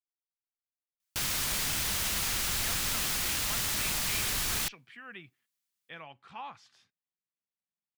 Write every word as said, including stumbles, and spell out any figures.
Purity at all costs.